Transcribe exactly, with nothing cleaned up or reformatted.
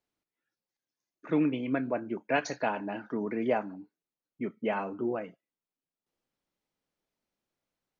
พรุ่งนี้มันวันหยุดราชการนะ รู้รึยัง หยุดยาวด้วย